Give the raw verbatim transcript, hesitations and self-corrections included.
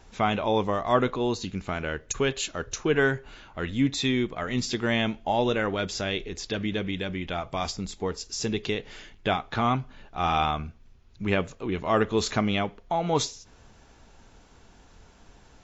find all of our articles. You can find our Twitch, our Twitter, our YouTube, our Instagram, all at our website. It's w w w dot boston sports syndicate dot com. Um, we have we have articles coming out almost